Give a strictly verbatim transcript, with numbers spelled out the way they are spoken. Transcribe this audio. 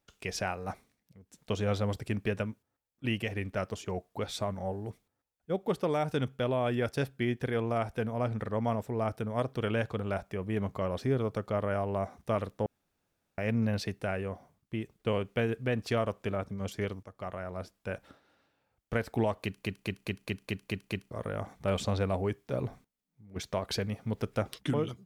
kesällä. Tosiaan semmoistakin pientä liikehdintää tuossa joukkueessa on ollut. Joukkueesta on lähtenyt pelaajia, Jeff Petri on lähtenyt, Alexander Romanov on lähtenyt, Artturi Lehkonen lähti jo viime kaudella siirtotakarajalla, Tarto ennen sitä jo, Ben Chiarotti lähti myös siirtotakarajalla ja sitten Brett Kulak kit kit kit kit kit kit kit kit tai jossain siellä huitteella, muistaakseni, mutta että voi,